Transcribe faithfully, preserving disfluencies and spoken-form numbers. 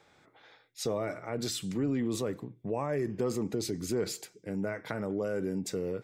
So I, I just really was like, why doesn't this exist? And that kind of led into